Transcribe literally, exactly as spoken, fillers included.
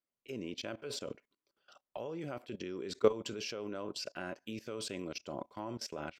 in each episode. All you have to do is go to the show notes at ethosenglish dot com slash